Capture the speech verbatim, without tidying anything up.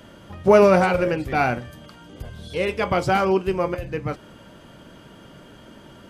puedo dejar de mentar. El que ha pasado últimamente, el pasado